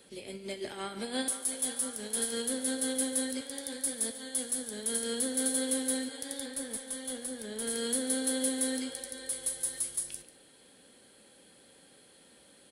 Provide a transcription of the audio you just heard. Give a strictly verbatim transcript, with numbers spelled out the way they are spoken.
لأن الأعمال